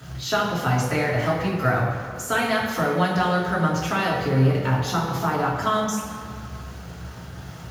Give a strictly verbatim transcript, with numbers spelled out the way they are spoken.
Shopify's there to help you grow. Sign up for a one dollar per month trial period at shopify dot com